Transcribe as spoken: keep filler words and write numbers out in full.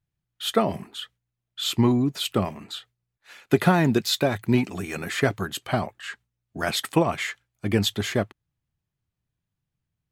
Stones. Smooth stones. The kind that stack neatly in a shepherd's pouch, rest flush against a shepherd.